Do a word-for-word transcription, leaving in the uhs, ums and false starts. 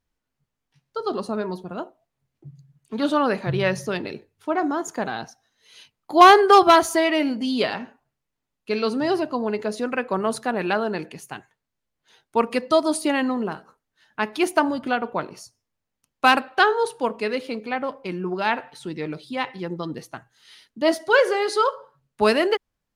Todos lo sabemos, ¿verdad? Yo solo dejaría esto en el fuera máscaras. ¿Cuándo va a ser el día que los medios de comunicación reconozcan el lado en el que están? Porque todos tienen un lado. Aquí está muy claro cuál es. Partamos porque dejen claro el lugar, su ideología y en dónde están. Después de eso, pueden decir